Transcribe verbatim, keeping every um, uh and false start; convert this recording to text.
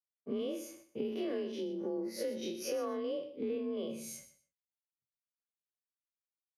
nies li kienu jġibu suġġizzjoni lin-nies.